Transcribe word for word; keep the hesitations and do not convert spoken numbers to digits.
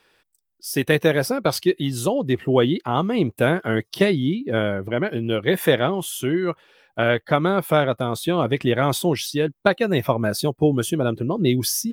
C'est intéressant parce qu'ils ont déployé en même temps un cahier, euh, vraiment une référence sur euh, comment faire attention avec les rançongiciels, paquet d'informations pour monsieur, madame, tout le monde, mais aussi